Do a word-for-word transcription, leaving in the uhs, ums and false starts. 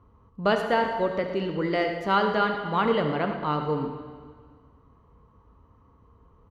பஸ்தார் கோட்டத்தில் உள்ள சால்தான் மாநில மரம் ஆகும்.